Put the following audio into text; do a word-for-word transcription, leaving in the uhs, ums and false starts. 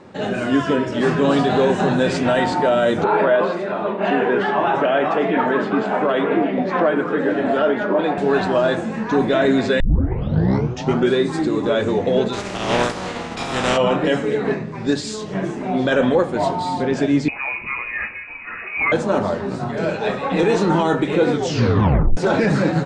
You can, you're going to go from this nice guy, depressed, to this guy taking risks. He's frightened. He's trying to figure things out. He's running for his life. To a guy who's intimidates. To a guy who holds his power. You know, and every, this metamorphosis. But is it easy? It's not hard. It isn't hard because it's true.